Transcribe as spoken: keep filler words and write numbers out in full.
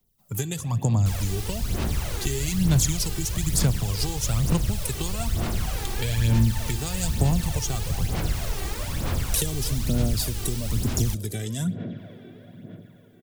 Δεν έχουμε ακόμα αντίοτο και είναι ένας ιός ο οποίος πήδηξε από ζώο σε άνθρωπο και τώρα ε, πηδάει από άνθρωπο σε άνθρωπο. Ποια όμως είναι τα συμπτώματα του κόβιντ δεκαεννιά?